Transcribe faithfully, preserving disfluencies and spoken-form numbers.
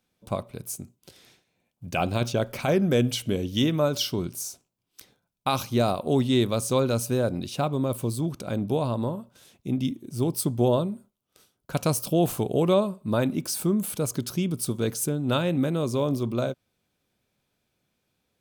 Parkplätzen. Dann hat ja kein Mensch mehr jemals Schulz. Ach ja, oh je, was soll das werden? Ich habe mal versucht, einen Bohrhammer in die so zu bohren. Katastrophe, oder? Mein X fünf, das Getriebe zu wechseln. Nein, Männer sollen so bleiben.